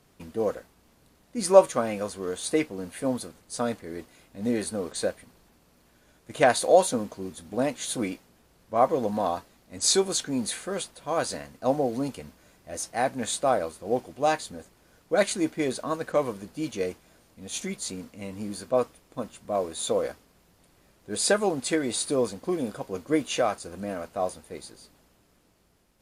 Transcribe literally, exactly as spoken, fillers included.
and daughter. These love triangles were a staple in films of the time period, and there is no exception. The cast also includes Blanche Sweet, Barbara Lamar, and silver screen's first Tarzan, Elmo Lincoln, as Abner Stiles, the local blacksmith, who actually appears on the cover of the D J in a street scene, and he was about to punch Bowers Sawyer. There are several interior stills, including a couple of great shots of the Man of a Thousand Faces.